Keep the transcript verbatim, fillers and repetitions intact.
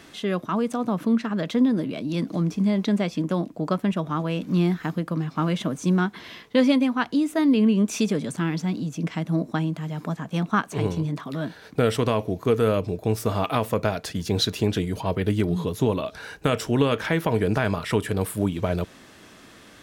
是华为遭到封杀的真正的原因。我们今天正在行动，谷歌分手华为，您还会购买华为手机吗？热线电话一三零零七九九三二三已经开通，欢迎大家拨打电话参与今天讨论。嗯、那说到谷歌的母公司哈 Alphabet 已经是停止与华为的业务合作了。嗯、那除了开放源代码授权的服务以外呢？